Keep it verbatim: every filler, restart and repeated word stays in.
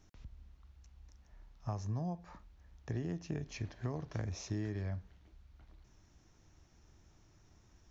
озноб третья четвертая серия